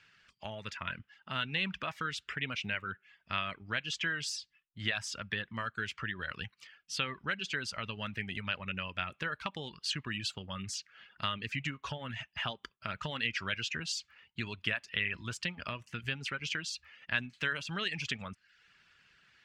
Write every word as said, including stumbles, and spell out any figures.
all the time. Uh, named buffers, pretty much never. Uh, registers, yes, a bit. Markers, pretty rarely. So registers are the one thing that you might want to know about. There are a couple super useful ones. Um, if you do colon help uh, colon H registers, you will get a listing of the V I M's registers, and there are some really interesting ones.